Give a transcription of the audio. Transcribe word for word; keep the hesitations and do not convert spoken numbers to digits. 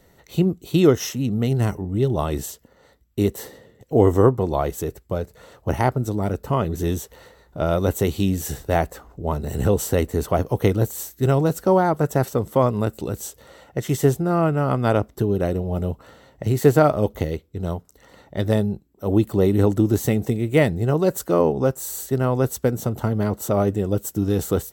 he he or she may not realize it or verbalize it, but what happens a lot of times is, uh, let's say he's that one, and he'll say to his wife, "Okay, let's you know let's go out, let's have some fun, let's let's," and she says, "No, no, I'm not up to it, I don't want to," and he says, "Oh, okay," you know, and then a week later, he'll do the same thing again. You know, let's go. Let's, you know, let's spend some time outside. You know, let's do this. Let's,